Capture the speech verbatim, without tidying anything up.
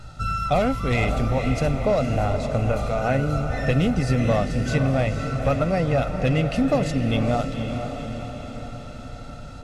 Arfe jumbo insan ko na sekamda kai tani December simsin ngai palangai ya tani kingkau simninga